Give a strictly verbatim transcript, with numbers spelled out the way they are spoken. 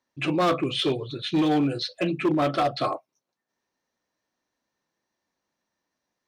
tomato sauce. It's known as entomatata.